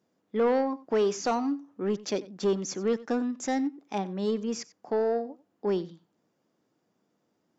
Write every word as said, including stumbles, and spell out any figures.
Low Kway Song, Richard James Wilkinson, and Mavis Khoo Oei.